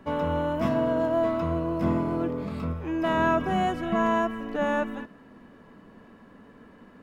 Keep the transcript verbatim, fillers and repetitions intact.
Now there's laughter for